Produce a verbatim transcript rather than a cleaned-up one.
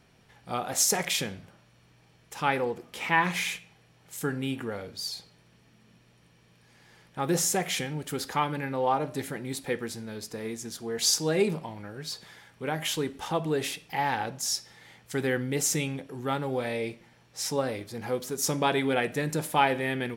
uh, a section titled Cash for Negroes. Now, this section, which was common in a lot of different newspapers in those days, is where slave owners would actually publish ads for their missing runaway slaves in hopes that somebody would identify them and